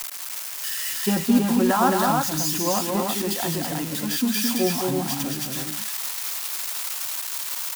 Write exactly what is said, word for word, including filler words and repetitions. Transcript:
Der Bipolartransistor wird durch einen elektrischen Strom angestoßen.